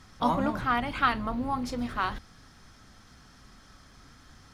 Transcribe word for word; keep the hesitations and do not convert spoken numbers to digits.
อ๋อคุณลูกค้าได้ทานมะม่วงใช่ไหมคะ